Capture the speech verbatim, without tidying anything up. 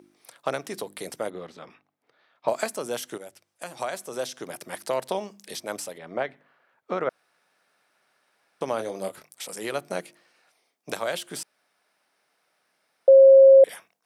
hanem titokként megőrzöm. Ha ezt az esküvet, ha ezt az eskümet megtartom, és nem szegem meg, örvendek a tudományomnak és az életnek, de ha esküszöm,